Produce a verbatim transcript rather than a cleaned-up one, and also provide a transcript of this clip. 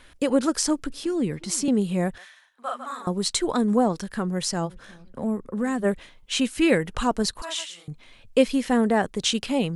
It would look so peculiar to see me here. But Ma was too unwell to come herself, or rather, she feared Papa's questioning if he found out that she came